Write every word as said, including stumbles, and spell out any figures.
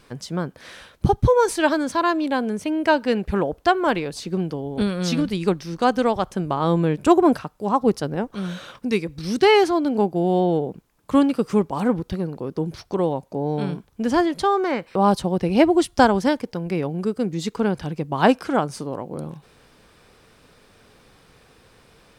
않지만 퍼포먼스를 하는 사람이라는 생각은 별로 없단 말이에요. 지금도 음, 음. 지금도 이걸 누가 들어 같은 마음을 조금은 갖고 하고 있잖아요. 음. 근데 이게 무대에 서는 거고 그러니까 그걸 말을 못 하겠는 거예요. 너무 부끄러워갖고. 음. 근데 사실 처음에 와 저거 되게 해보고 싶다라고 생각했던 게 연극은 뮤지컬이랑 다르게 마이크를 안 쓰더라고요.